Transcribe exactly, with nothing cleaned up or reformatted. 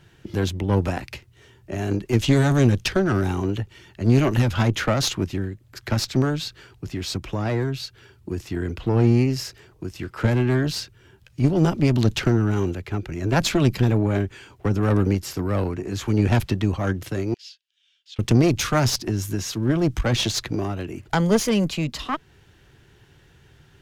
there's blowback. And if you're ever in a turnaround and you don't have high trust with your customers, with your suppliers, with your employees, with your creditors, you will not be able to turn around a company. And that's really kind of where, where the rubber meets the road, is when you have to do hard things. So to me, trust is this really precious commodity. I'm listening to you talk